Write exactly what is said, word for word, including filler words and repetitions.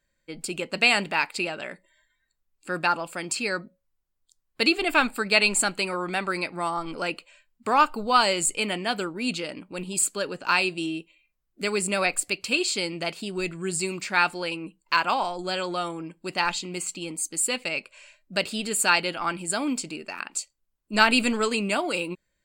to get the band back together for Battle Frontier. But even if I'm forgetting something or remembering it wrong, like, Brock was in another region when he split with Ivy. There was no expectation that he would resume traveling at all, let alone with Ash and Misty in specific. But he decided on his own to do that, not even really knowing